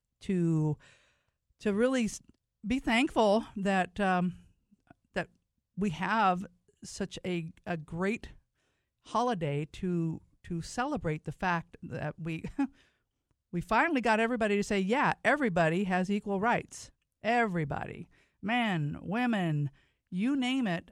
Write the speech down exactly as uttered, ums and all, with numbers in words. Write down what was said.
to to really be thankful that um, that we have such a, a great holiday to to celebrate the fact that we we finally got everybody to say, yeah, everybody has equal rights. Everybody, men, women, you name it.